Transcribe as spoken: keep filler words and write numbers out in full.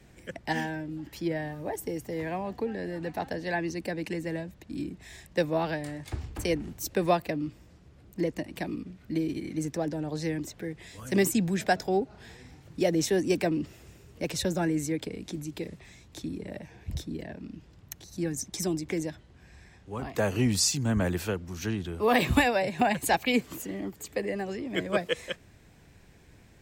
euh, puis, euh, ouais, c'était, c'était vraiment cool de, de partager la musique avec les élèves, puis de voir, euh, tu peux voir comme, les, comme les, les étoiles dans leur yeux un petit peu. Ouais. Même s'ils bougent pas trop, il y a des choses, il y a comme, il y a quelque chose dans les yeux que, qui dit que, qui, euh, qui, euh, qui, ont, qu'ils ont du plaisir. Ouais, ouais. Tu as réussi même à les faire bouger. Oui, oui, oui. Ouais. Ça a pris un petit peu d'énergie, mais ouais.